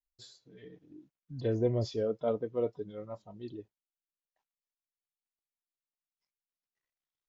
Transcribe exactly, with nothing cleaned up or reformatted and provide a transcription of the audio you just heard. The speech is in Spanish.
eh, ya es demasiado tarde para tener una familia.